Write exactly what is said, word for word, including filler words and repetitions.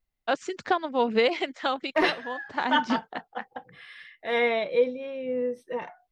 Eu sinto que eu não vou ver, então fica à vontade. É, eles, eh